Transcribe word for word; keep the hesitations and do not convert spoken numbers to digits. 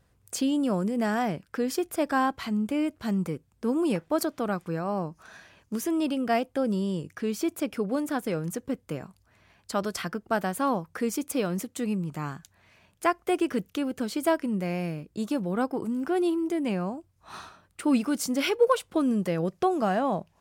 지인이 어느 날 글씨체가 반듯반듯 너무 예뻐졌더라고요. 무슨 일인가 했더니 글씨체 교본 사서 연습했대요. 저도 자극받아서 글씨체 연습 중입니다. 짝대기 긋기부터 시작인데 이게 뭐라고 은근히 힘드네요. 저 이거 진짜 해보고 싶었는데 어떤가요?